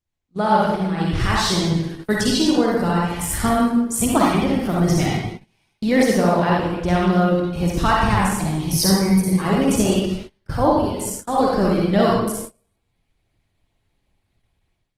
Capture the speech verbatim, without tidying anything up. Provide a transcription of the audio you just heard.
Love and my passion for teaching the Word of God has come single-handedly from this man. Years ago, I would download his podcast and his sermons, and I would take copious, color-coded notes